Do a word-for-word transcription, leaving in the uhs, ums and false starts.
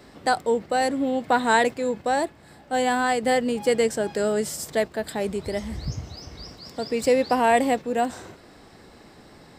तो ऊपर हूँ पहाड़ के ऊपर, और यहाँ इधर नीचे देख सकते हो इस टाइप का खाई दिख रहा है, और पीछे भी पहाड़ है पूरा।